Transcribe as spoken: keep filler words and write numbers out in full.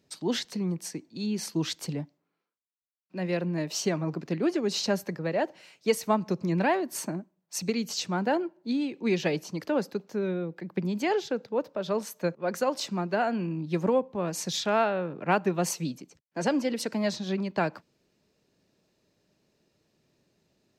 слушательницы и слушатели. Наверное, все ЛГБТ-люди вот сейчас это говорят. Если вам тут не нравится, соберите чемодан и уезжайте. Никто вас тут как бы не держит. Вот, пожалуйста, вокзал, чемодан, Европа, США рады вас видеть. На самом деле все, конечно же, не так.